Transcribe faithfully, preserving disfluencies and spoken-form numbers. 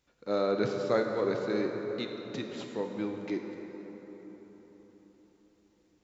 Uh, there's a signboard that say eight tips from Bill Gates.